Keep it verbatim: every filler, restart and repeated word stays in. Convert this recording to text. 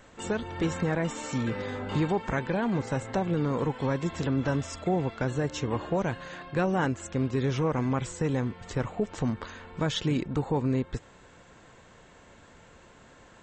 Концерт «Песня России». Его программу, составленную руководителем Донского казачьего хора, голландским дирижером Марселем Ферхупфом, вошли духовные песни